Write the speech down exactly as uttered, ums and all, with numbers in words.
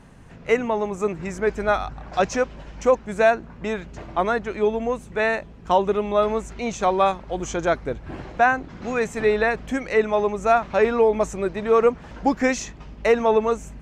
Elmalı'mızın hizmetine açıp çok güzel bir ana yolumuz ve kaldırımlarımız inşallah oluşacaktır. Ben bu vesileyle tüm Elmalı'mıza hayırlı olmasını diliyorum. Bu kış Elmalı'mız